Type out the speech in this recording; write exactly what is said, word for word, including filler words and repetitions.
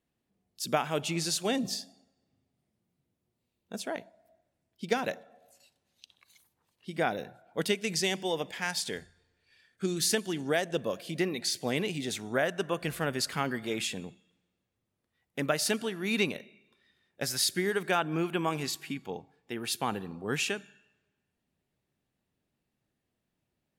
It's about how Jesus wins. That's right. He got it. He got it. Or take the example of a pastor who simply read the book. He didn't explain it. He just read the book in front of his congregation. And by simply reading it, as the Spirit of God moved among his people, they responded in worship.